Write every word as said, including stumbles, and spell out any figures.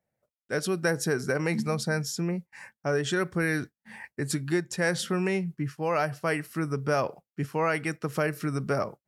That's what that says. That makes no sense to me. How they should have put it, it's a good test for me before I fight for the belt. Before I get the fight for the belt.